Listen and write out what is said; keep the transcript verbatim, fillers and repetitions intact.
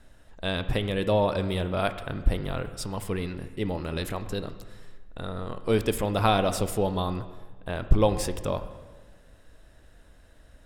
Eh, pengar idag är mer värt än pengar som man får in imorgon eller i framtiden. Eh, och utifrån det här så får man eh, på lång sikt då